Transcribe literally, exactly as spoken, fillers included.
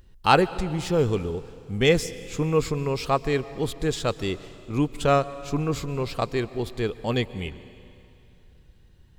আরেকটি বিষয় হল, মেস শূন্য শূন্য সাতের পোস্টের সাথে রূপসা শূন্য শূন্য সাতের পোস্টের অনেক মিল।